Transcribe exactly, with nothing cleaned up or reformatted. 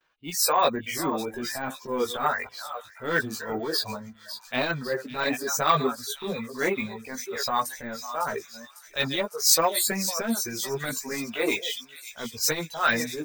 He saw the Jew with his half-closed eyes, heard his own whistling, and recognized the sound of the spoon grating against the saucepan's sides. And yet the self-same senses were mentally engaged. At the same time,